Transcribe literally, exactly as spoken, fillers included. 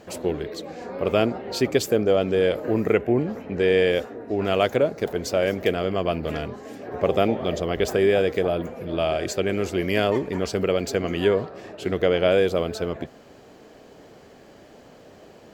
públics. Per tant, sí que estem davant d'un repunt d'una lacra que pensàvem que anàvem abandonant. Per tant, doncs, amb aquesta idea de que la, la història no és lineal i no sempre avancem a millor, sinó que a vegades avancem a pitjor.